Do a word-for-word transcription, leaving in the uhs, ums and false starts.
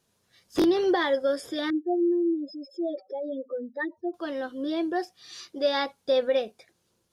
Sin embargo, Sean permanece cerca y en contacto con los miembros de Actebreed.